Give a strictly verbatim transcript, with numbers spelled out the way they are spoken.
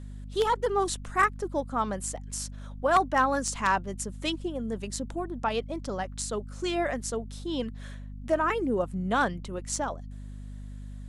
He had the most practical common sense, well-balanced habits of thinking and living supported by an intellect so clear and so keen that I knew of none to excel it.